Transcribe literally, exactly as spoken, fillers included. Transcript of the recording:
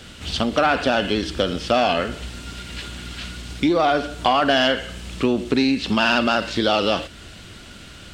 Shankaracharya is concerned, he was ordered to preach Mayavad philosophy.